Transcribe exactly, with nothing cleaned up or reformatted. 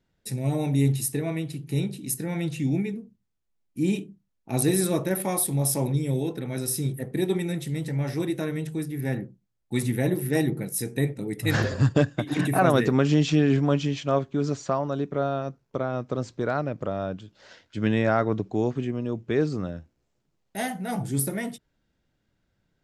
Senão é um ambiente extremamente quente, extremamente úmido e às vezes eu até faço uma sauninha ou outra, mas assim, é predominantemente, é majoritariamente coisa de velho. Coisa de velho, velho, cara, setenta oitenta anos, que curte Ah, não, mas tem fazer. uma gente, um monte de gente nova que usa sauna ali pra, pra transpirar, né? Pra di- diminuir a água do corpo, diminuir o peso, né? É, não, justamente.